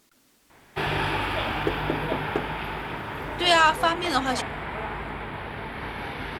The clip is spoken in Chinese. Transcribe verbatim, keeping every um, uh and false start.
对啊，发面的话。